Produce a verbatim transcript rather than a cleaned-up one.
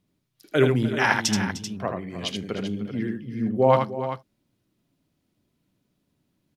I don't mean acting, acting property management, but I mean you you walk walk